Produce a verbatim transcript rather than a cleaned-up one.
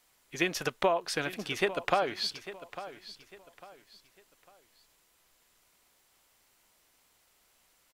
He's into the box, and I think he's hit the post. He's hit the post. He's hit the post.